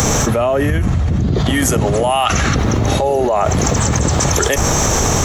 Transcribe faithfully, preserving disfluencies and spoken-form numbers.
value. Use it a lot, a whole lot. For